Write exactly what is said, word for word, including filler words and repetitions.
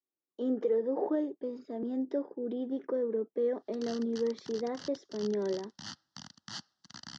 Introdujo el pensamiento jurídico europeo en la Universidad Española.